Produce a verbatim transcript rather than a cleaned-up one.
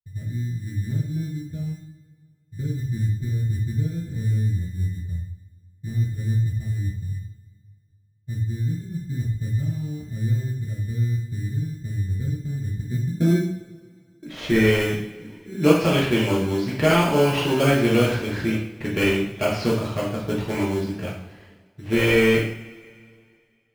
האם היא אתלטיקה, בלתי מסודרת או לא אתלטיקה? מה היתרונות לכאן ולכאן? אז בעברית המחשבה היום של הרבה צעירים שאני מדבר איתם באקדמיה שלא צריך ללמוד מוזיקה, או שאולי זה לא הכרחי כדי לעסוק אחר כך בתחום המוזיקה. ו...